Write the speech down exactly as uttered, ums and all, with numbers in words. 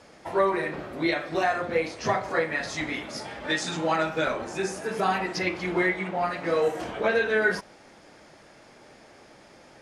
Off-roading, we have ladder-based truck frame S U Vs. This is one of those. This is designed to take you where you want to go, whether there's